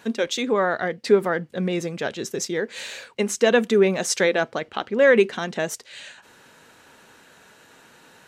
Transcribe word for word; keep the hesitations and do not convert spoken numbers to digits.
and Tochi, who are, are two of our amazing judges this year, instead of doing a straight up like popularity contest,